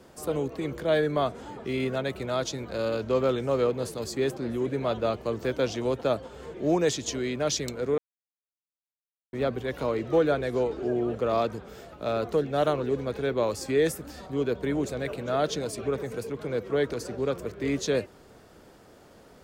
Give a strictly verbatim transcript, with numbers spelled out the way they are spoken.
u tim krajevima i na neki način doveli nove, odnosno osvijestili ljudima da kvaliteta života u Unešiću i našim ruralnim, ja bih rekao i bolja nego u gradu. To naravno ljudima treba osvijestiti, ljude privući na neki način, osigurati infrastrukturne projekte, osigurati vrtiće.